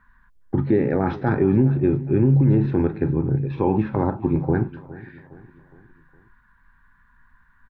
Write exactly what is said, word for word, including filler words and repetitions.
Porque lá está, eu não, eu, eu não conheço a Mercadona, eu só ouvi falar por enquanto.